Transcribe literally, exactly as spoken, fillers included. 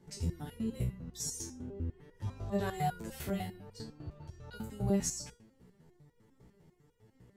to my lips that I am the friend of the West.